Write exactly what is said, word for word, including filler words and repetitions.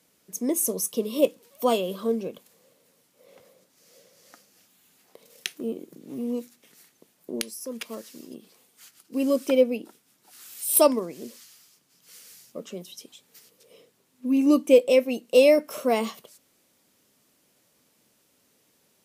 Its missiles can hit Flight eight hundred. We, we looked, some parts we, we looked at every submarine or transportation. We looked at every aircraft